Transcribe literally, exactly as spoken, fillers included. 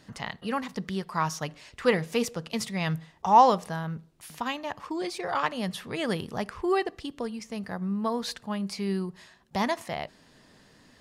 content. You don't have to be across like Twitter, Facebook, Instagram, all of them. Find out who is your audience really? Like, who are the people you think are most going to benefit?